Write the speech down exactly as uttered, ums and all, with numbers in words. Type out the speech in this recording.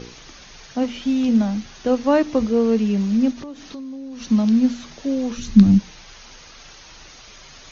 Афина, давай поговорим, мне просто нужно, мне скучно.